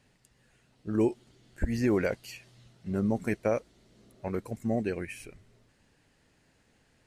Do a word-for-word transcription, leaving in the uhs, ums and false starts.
L'eau, puisée au lac, ne manquait pas dans le campement des Russes.